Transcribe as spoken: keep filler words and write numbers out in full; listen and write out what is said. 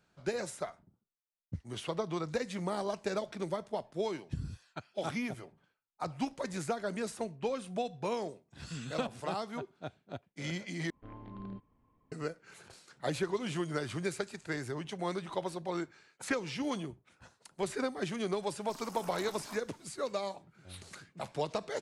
dessa, começou a dar dor, Dedimar, lateral que não vai pro apoio, horrível. A dupla de zaga minha são dois bobão. Era Flávio e... e... Né? Aí chegou no Júnior, né? Júnior é sete três, é o último ano de Copa São Paulo. Seu Júnior, você não é mais Júnior não, você voltando pra Bahia, você já é profissional. A porta tá apertada.